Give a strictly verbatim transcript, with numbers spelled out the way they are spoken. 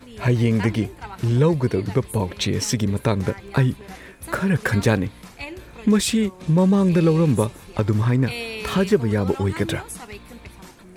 ꯍꯌꯦꯡꯗꯒꯤ ꯂꯧꯒꯗꯧꯔꯤꯕ ꯄꯥꯎ-ꯆꯦ ꯑꯁꯤꯒꯤ ꯃꯇꯥꯡꯗ ꯑꯩ ꯈꯔ ꯈꯟꯖꯥꯟꯅꯩ꯫ ꯃꯁꯤ ꯃꯃꯥꯡꯗ ꯂꯧꯔꯝꯕ ꯑꯗꯨꯝꯍꯥꯏꯅ ꯊꯥꯖꯕ ꯌꯥꯕ ꯑꯣꯏꯒꯗ꯭ꯔꯥ?